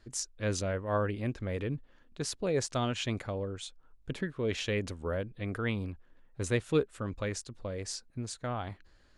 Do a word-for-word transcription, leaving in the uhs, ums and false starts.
It's, as I've already intimated, display astonishing colors, particularly shades of red and green, as they flit from place to place in the sky.